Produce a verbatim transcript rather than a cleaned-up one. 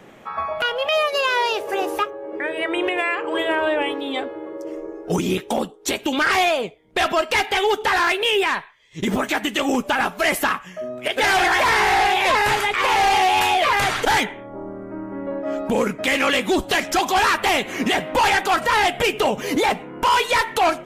A mí me da un helado de fresa. Ay, a mí me da un helado de vainilla. Oye, coche tu madre. ¿Pero por qué te gusta la vainilla? ¿Y por qué a ti te gusta la fresa? ¿Por qué no les gusta el chocolate? ¡Les voy a cortar el pito! ¡Les voy a cortar!